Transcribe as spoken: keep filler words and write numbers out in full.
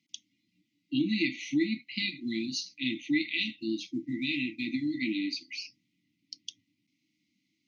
Only a free pig roast and free apples were provided by the organizers.